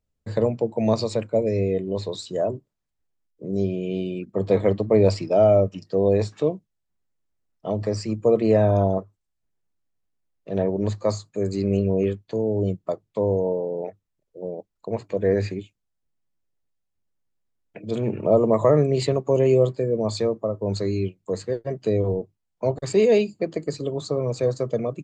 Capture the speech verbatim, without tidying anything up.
Dejar un poco más acerca de lo social y proteger tu privacidad y todo esto, aunque sí podría en algunos casos pues disminuir tu impacto o, ¿cómo se podría decir? Pues, a lo mejor al inicio no podría ayudarte demasiado para conseguir pues gente o aunque sí hay gente que sí le gusta demasiado esta temática.